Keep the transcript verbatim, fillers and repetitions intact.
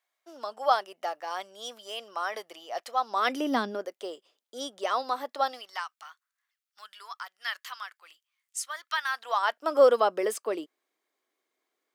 ಮಗುವಾಗಿದ್ದಾಗ ನೀವ್ ಏನ್ ಮಾಡಿದ್ರಿ ಅಥವಾ ಮಾಡ್ಲಿಲ್ಲ ಅನ್ನೋದಕ್ಕೆ ಈಗ ಯಾವ ಮಹತ್ವನೂ ಇಲ್ಲ ಅಪ್ಪ. ಮೊದ್ಲು ಅದ್ನ ಅರ್ಥ ಮಾಡ್ಕೊಳ್ಳಿ. ಸ್ವಲ್ಪನಾದ್ರೂ ಆತ್ಮಗೌರವ ಬೆಳೆಸ್ಕೊಳ್ಳಿ.